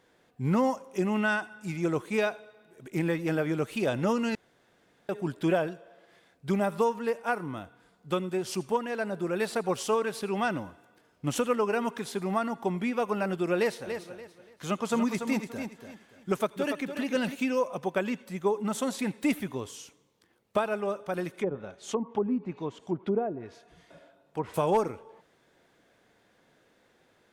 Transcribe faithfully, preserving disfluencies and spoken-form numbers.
no en una ideología, en la, en la biología, no en una ideología cultural de una doble arma, donde supone a la naturaleza por sobre el ser humano. Nosotros logramos que el ser humano conviva con la naturaleza, que son cosas muy distintas. Los factores que explican el giro apocalíptico no son científicos para, lo, para la izquierda, son políticos, culturales. Por favor,